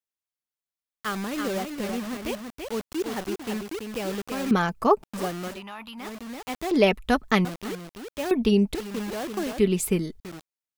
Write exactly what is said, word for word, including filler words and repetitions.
আমাৰ ল'ৰা-ছোৱালীহঁতে অতি ভাবি চিন্তি তেওঁলোকৰ মাকক জন্মদিনৰ দিনা এটা লেপটপ আনি তেওঁৰ দিনটো সুন্দৰ কৰি তুলিছিল।